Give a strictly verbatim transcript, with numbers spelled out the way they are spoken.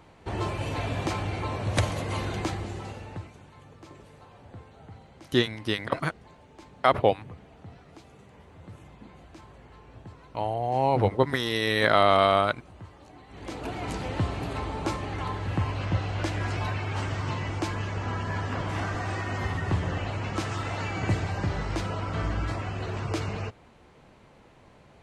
จริงจริงครับครับผมอ๋อผมก็มีเอ่อ